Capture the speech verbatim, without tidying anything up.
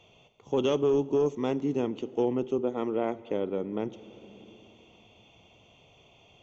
خدا به او گفت من دیدم که قوم تو به هم رحم کردند. من